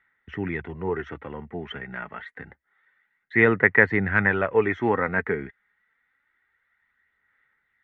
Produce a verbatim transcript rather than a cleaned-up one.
suljetun nuorisotalon puuseinää vasten. Sieltä käsin hänellä oli suora näköyhteys.